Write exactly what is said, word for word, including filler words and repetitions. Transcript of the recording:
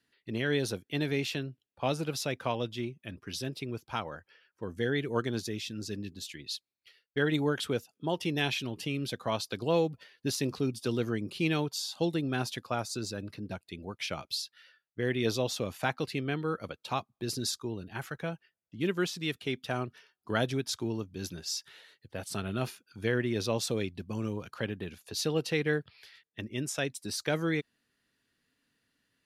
in areas of innovation, positive psychology, and presenting with power for varied organizations and industries. Verity works with multinational teams across the globe. This includes delivering keynotes, holding masterclasses, and conducting workshops. Verity is also a faculty member of a top business school in Africa, the University of Cape Town Graduate School of Business. If that's not enough, Verity is also a De Bono accredited facilitator, an insights discovery